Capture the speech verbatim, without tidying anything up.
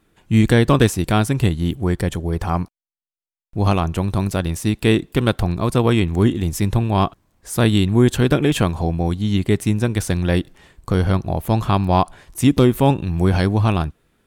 預計當地時間星期二會繼續會談。烏克蘭總統澤連斯基今日同歐洲委員會連線通話，誓言會取得呢場毫無意義嘅戰爭嘅勝利。佢向俄方喊話，指對方唔會喺烏克蘭